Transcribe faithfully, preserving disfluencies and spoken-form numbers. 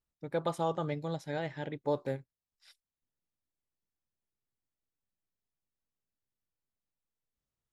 Lo que ha pasado también con la saga de Harry Potter.